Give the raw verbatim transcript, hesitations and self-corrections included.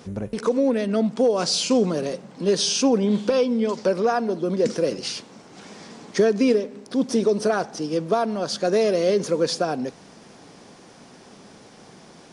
Il Comune non può assumere nessun impegno per l'anno duemilatredici, cioè a dire tutti i contratti che vanno a scadere entro quest'anno